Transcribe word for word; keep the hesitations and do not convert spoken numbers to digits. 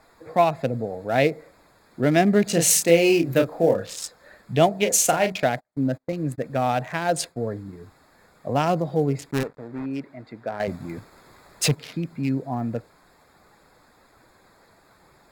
profitable, right? Remember to stay the course. Don't get sidetracked from the things that God has for you. Allow the Holy Spirit to lead and to guide you, to keep you on the